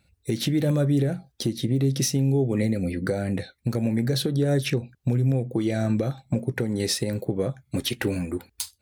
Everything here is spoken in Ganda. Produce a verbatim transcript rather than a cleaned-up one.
Ekibiramabira kye kibira ekisinga obunene mu Uganda nga mu migaso gyakyo mulimu okuyamba mu kutonnyesa enkuba mu kitundu.